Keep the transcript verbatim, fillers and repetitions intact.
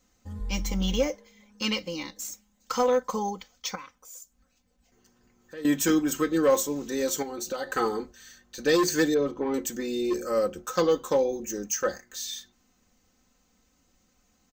intermediate, and advanced. Color code tracks. Hey YouTube, it's Whitney Russell with D S horns dot com. Today's video is going to be uh, to color code your tracks.